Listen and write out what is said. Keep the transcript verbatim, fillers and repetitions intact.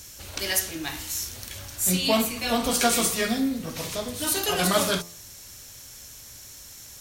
de las primarias. Sí, cuán, ¿Cuántos casos tienen reportados? Nosotros Además los, de...